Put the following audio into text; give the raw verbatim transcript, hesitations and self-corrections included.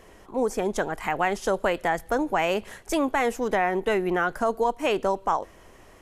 目前整个台湾社会的氛围，近半数的人对于呢柯郭配都保